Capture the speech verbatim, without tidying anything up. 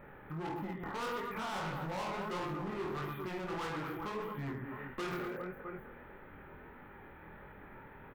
You will keep perfect time as long as those wheels are spinning the way they're supposed to. But if,